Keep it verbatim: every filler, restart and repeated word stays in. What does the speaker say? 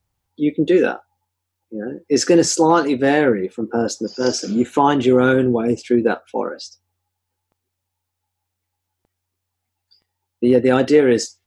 you can do that. You know, it's going to slightly vary from person to person. You find your own way through that forest. But yeah, the idea is